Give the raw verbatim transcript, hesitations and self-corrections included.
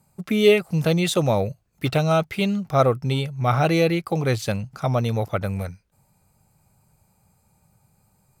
इउ.पि.ए. खुंथायनि समाव, बिथाङा फिन भारतनि माहारियारि कंग्रेसजों खामानि मावफादोंमोन।